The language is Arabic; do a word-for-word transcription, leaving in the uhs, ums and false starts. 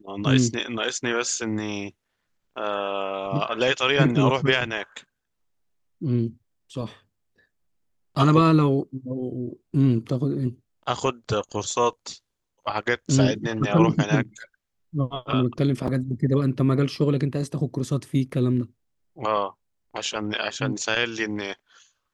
امم. ناقصني ناقصني بس اني آه، الاقي طريقة اني اروح بيها هناك. امم. صح. انا اخد بقى لو لو امم تاخد ايه؟ اخد كورسات وحاجات امم. تساعدني اني اروح هناك. انا آه، بتكلم في حاجات زي كده بقى، انت مجال شغلك انت عايز تاخد كورسات فيه الكلام ده. اه عشان عشان يسهل لي اني